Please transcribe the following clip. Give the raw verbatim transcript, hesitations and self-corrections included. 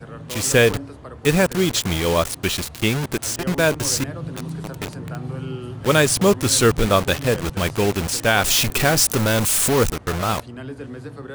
She said, "It hath reached me, O auspicious king, that Sinbad the Sea... When I smote the serpent on the head with my golden staff, she cast the man forth of her mouth.